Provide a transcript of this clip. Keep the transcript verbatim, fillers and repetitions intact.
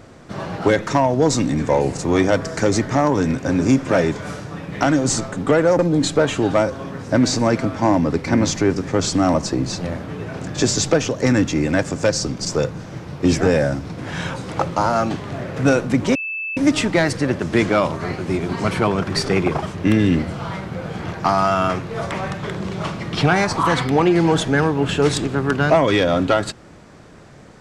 Where Carl wasn't involved, we had Cozy Powell in, and he played. And it was a great album. Something special about Emerson, Lake and Palmer, the chemistry of the personalities. Yeah. It's just a special energy and effervescence that is sure. there. Um, the, the gig that you guys did at the Big O, the, the Montreal Olympic Stadium, mm. um, can I ask if that's one of your most memorable shows that you've ever done? Oh, yeah, undoubtedly.